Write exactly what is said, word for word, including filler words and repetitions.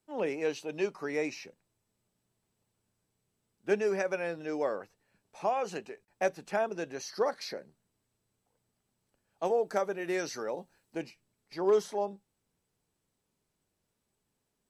only is the new creation, the new heaven and the new earth, posited at the time of the destruction of Old Covenant Israel, the Jerusalem